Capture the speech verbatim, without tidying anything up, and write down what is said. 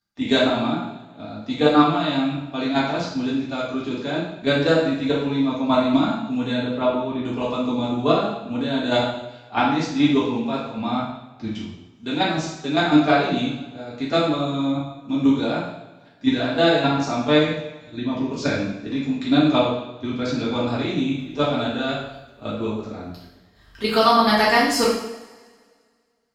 tiga nama, uh, tiga nama yang paling atas kemudian kita kerucutkan. Ganjar di tiga puluh lima koma lima, kemudian ada Prabowo di dua puluh delapan koma dua, kemudian ada Anies di dua puluh empat koma tujuh. Dengan dengan angka ini uh, kita me menduga tidak ada yang sampai lima puluh persen. Jadi kemungkinan kalau Pilpres yang dilakukan hari ini itu akan ada uh, dua putaran. Rikono mengatakan sur